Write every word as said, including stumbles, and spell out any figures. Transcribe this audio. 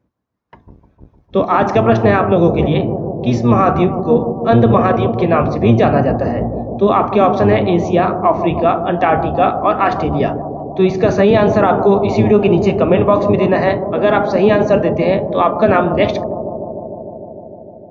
तो आज का प्रश्न है आप लोगों के लिए, किस महाद्वीप को अंध महाद्वीप के नाम से भी जाना जाता है? तो आपके ऑप्शन है एशिया, अफ्रीका, अंटार्कटिका और ऑस्ट्रेलिया। तो इसका सही आंसर आपको इस वीडियो के नीचे कमेंट बॉक्स में देना है। अगर आप सही आंसर देते हैं तो आपका नाम नेक्स्ट